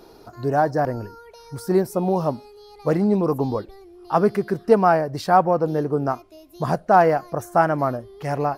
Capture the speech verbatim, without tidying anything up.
ദുരാചാരങ്ങളിൽ മുസ്ലിം സമൂഹം വരിഞ്ഞു മുറുകുമ്പോൾ അവയ്ക്ക് കൃത്യമായ ദിശാബോധം നൽകുന്ന മഹത്തായ പ്രസ്ഥാനമാണ് കേരള